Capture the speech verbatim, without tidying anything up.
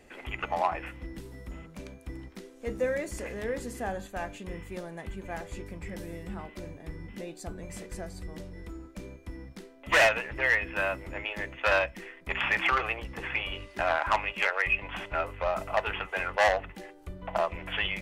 Just keep them alive. It, there is there is a satisfaction in feeling that you've actually contributed and helped and, and made something successful. Yeah, there, there is. Uh, I mean, it's uh, it's it's really neat to see uh, how many generations of uh, others have been involved. Um, so you